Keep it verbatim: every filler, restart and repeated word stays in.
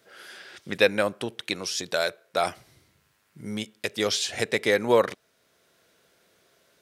miten ne on tutkinut sitä, että, että jos he tekevät nuor